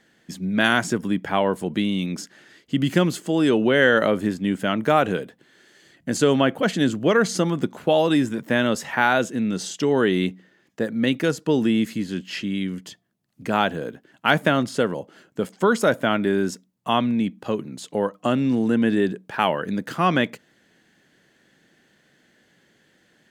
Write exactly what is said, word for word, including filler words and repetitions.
these massively powerful beings, he becomes fully aware of his newfound godhood. And so my question is, what are some of the qualities that Thanos has in the story that make us believe he's achieved godhood? I found several. The first I found is omnipotence, or unlimited power. In the comic,